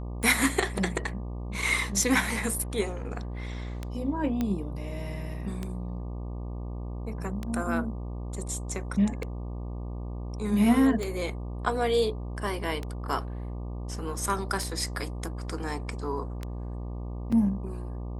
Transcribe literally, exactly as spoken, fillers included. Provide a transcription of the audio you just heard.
島が好きなんだ。島いいよね、うん、よかった。じゃちっちゃくて、ね、今までであまり海外とかそのさんカ所しか行ったことないけど、うんうん